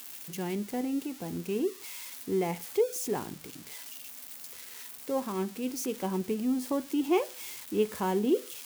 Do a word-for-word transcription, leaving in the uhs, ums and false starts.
Join करेंगे, बन गई लेफ्ट स्लांटिंग। तो हाँ किड्स ये कहाँ पे यूज़ होती है? ये खाली